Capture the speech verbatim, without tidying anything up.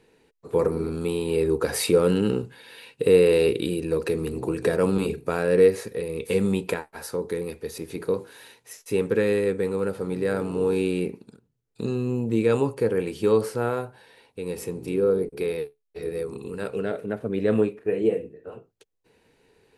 por mi educación eh, y lo que me inculcaron mis padres, eh, en mi caso, que en específico, siempre vengo de una familia muy, mm, digamos que religiosa, en el sentido de que eh, de una, una, una familia muy creyente, ¿no?